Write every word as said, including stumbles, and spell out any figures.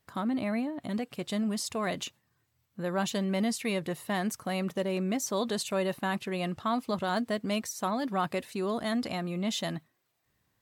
common area, and a kitchen with storage. The Russian Ministry of Defense claimed that a missile destroyed a factory in Pavlograd that makes solid rocket fuel and ammunition.